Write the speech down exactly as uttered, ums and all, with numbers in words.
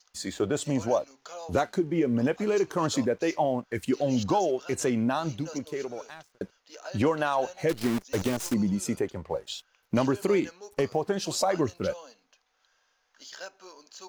See, so this means what? That could be a manipulated currency that they own. If you own gold, it's a non-duplicatable asset. You're now hedging against C B D C taking place. Number three, a potential cyber threat.